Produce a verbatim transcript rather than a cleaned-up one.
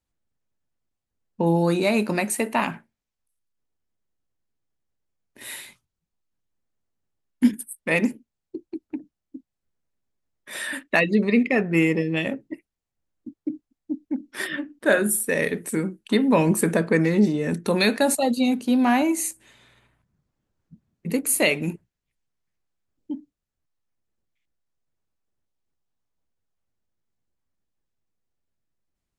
Oi, e aí, como é que você tá? Sério? Tá de brincadeira, né? Tá certo. Que bom que você tá com energia. Tô meio cansadinha aqui, mas vida que segue.